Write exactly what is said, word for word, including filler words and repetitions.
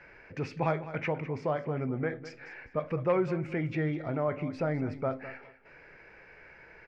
despite a tropical cyclone in the mix. But for those in Fiji, I know I keep saying this, but